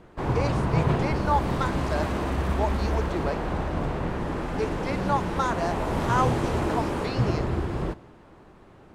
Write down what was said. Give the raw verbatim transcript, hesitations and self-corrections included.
If it did not matter what you were doing, it did not matter how inconvenient